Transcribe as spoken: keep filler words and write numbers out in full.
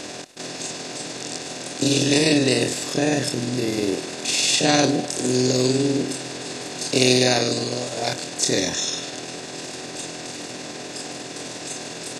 Il est le frère de Charles Long, également acteur.